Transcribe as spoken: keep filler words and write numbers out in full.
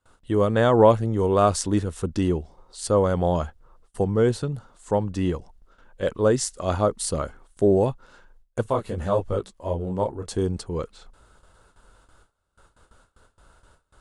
You are now writing your last letter for Deal. So am I. For Merton, from Deal. At least I hope so, for, if I can help it, I will not return to it.